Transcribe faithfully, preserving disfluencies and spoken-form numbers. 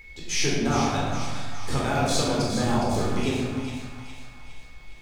should not come out of someone's mouth or be